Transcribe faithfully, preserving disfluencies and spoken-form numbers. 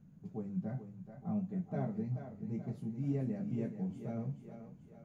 cuenta, aunque tarde, de que su guía le había costado